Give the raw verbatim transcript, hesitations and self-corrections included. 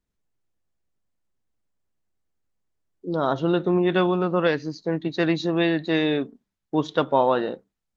না আসলে তুমি যেটা বললে, ধরো অ্যাসিস্ট্যান্ট টিচার হিসেবে যে পোস্টটা পাওয়া যায়,